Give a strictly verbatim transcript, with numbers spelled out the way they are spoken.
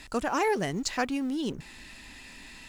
Go to Ireland? How do you mean?